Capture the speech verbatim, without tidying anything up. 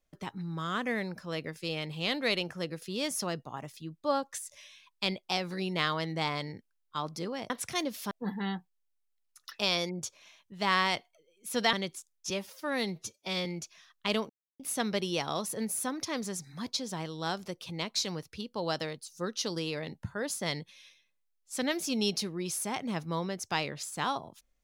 that modern calligraphy and handwriting calligraphy is. So I bought a few books, and every now and then I'll do it. That's kind of fun. Mm-hmm. And that, so that it's different, and I don't need somebody else. And sometimes, as much as I love the connection with people, whether it's virtually or in person, sometimes you need to reset and have moments by yourself.